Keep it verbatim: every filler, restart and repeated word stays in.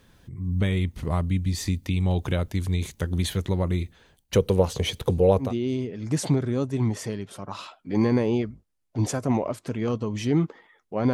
Babe a bé bé cé tímov kreatívnych, tak vysvetľovali, čo to vlastne všetko bola tá. دي الجسم الرياضي المثالي بصراحة، لأن أنا إيه من ساعة ما وقفت رياضة وجيم وأنا